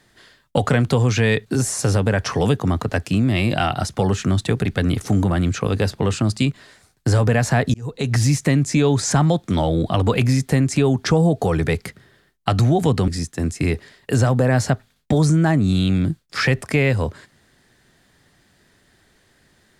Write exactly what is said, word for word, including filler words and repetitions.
Okrem toho, že sa zaoberá človekom ako takým hej, a, a spoločnosťou, prípadne fungovaním človeka v spoločnosti, zaoberá sa jeho existenciou samotnou alebo existenciou čohokoľvek a dôvodom existencie. Zaoberá sa poznaním všetkého.